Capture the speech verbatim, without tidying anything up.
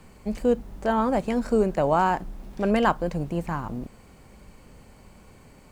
คือจะนอนตั้งแต่เที่ยงคืนแต่ว่ามันไม่หลับจนถึงตีสาม